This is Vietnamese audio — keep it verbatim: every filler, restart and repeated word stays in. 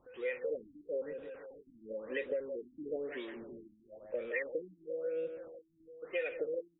tụi em có làm kỹ thôi liên quan đến kỹ thôi thì còn em cũng thế là cũng